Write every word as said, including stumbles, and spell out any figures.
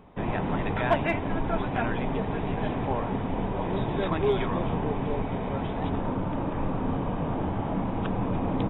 Я это тоже так. twenty euros.